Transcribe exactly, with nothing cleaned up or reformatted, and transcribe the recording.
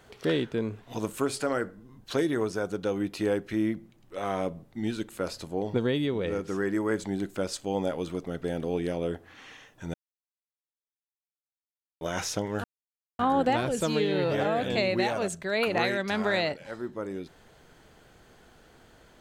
Great. And well, the first time I played here was at the W T I P uh, Music Festival. The Radio Waves. The, the Radio Waves Music Festival, and that was with my band Ole Yeller. And that last summer. Oh, that last was summer you. you were here. Okay, that was great. I remember time. it. Everybody was